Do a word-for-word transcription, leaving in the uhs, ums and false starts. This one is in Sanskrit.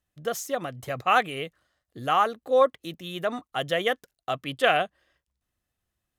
युद्धस्य मध्यभागे लाल् कोट् इतीदम् अजयत् अपि च